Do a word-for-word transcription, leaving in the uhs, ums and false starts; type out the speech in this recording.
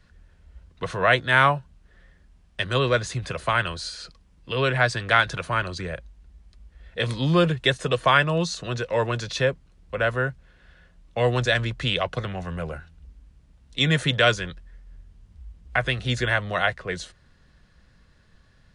But for right now, and Miller led his team to the finals, Lillard hasn't gotten to the finals yet. If Lillard gets to the finals, wins it, or wins a chip, whatever, or wins an M V P, I'll put him over Miller. Even if he doesn't, I think he's going to have more accolades.